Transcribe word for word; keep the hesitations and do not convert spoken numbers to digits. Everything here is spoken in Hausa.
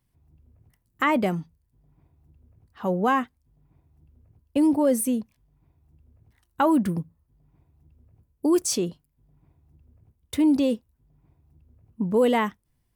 Adam, Hauwa, Ngozi, Audu, Uche, Tunde, Bola.